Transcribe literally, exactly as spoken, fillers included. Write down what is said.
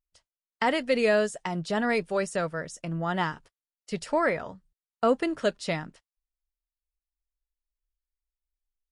Edit videos and generate voiceovers in one app. Tutorial. Open Clipchamp.